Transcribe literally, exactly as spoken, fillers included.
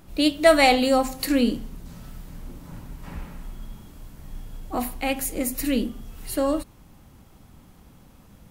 Take the value of three. Of x is three. So